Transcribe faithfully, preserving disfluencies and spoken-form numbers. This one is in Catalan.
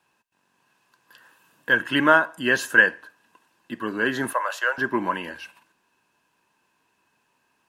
El clima hi és fred, i produeix inflamacions i pulmonies.